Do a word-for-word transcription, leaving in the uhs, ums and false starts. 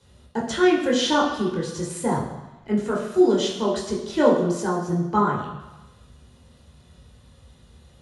A time for shopkeepers to sell, and for foolish folks to kill themselves in buying.